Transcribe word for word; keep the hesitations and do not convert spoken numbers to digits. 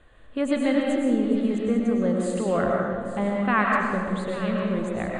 He has admitted to me that he has been to Lynn's store, and in fact has been pursuing inquiries there.